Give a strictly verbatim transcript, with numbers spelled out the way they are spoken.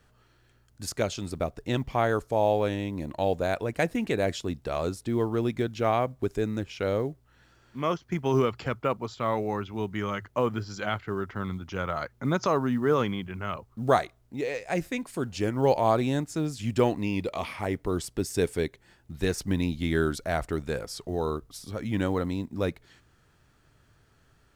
discussions about the empire falling and all that. Like, I think it actually does do a really good job within the show. Most people who have kept up with Star Wars will be like, oh, this is after Return of the Jedi. And that's all we really need to know. Right. Yeah, I think for general audiences, you don't need a hyper-specific this many years after this. Or, you know what I mean? Like,